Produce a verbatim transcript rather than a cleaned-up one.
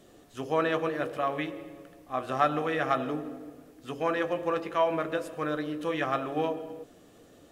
زخونه يكون إرتراوي أبزهالو يهالو زخونه يكون بوليتيكاو مرجس كون رئيتو يهالو